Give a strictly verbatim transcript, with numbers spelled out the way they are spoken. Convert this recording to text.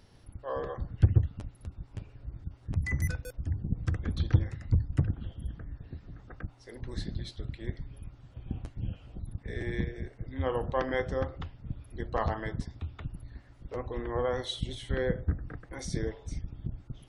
uh, étudiant. C'est une procédure stockée et nous n'allons pas mettre de paramètres. Donc on aura juste fait un select.